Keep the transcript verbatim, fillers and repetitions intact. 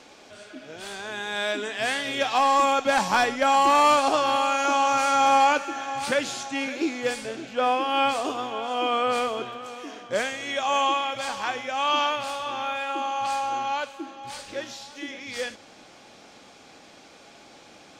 الأيام حياة كشتي نجات أيام حياة كشتي